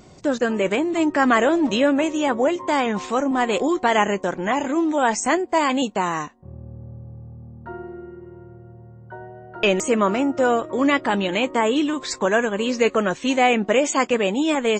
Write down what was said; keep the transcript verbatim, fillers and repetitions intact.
donde venden camarón dio media vuelta en forma de U para retornar rumbo a Santa Anita. En ese momento, una camioneta Hilux color gris de conocida empresa que venía de